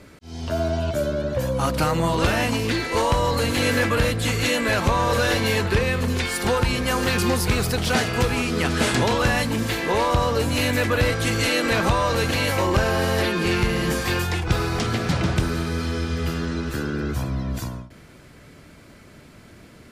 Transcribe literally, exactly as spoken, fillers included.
А там олені, олені, не бриті і не голені, дивні створіння, в них з мозгів стичать коріння. Олені, олені, не бриті і не голені, олені.